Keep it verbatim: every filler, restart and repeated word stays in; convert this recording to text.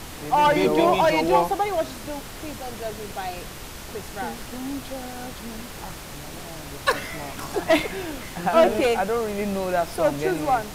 Oh, you do. Oh, you do. Somebody watches do. Please Don't Judge Me by Chris Brown. Don't judge me. Okay. I don't really know that song. So choose anyway. one.